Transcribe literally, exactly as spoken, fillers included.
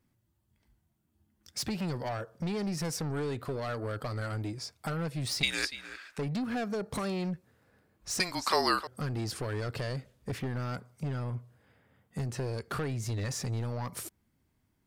Speaking of art, MeUndies has some really cool artwork on their undies. I don't know if you've seen it. it. They do have their plain single color undies for you, okay? If you're not, you know, into craziness and you don't want f-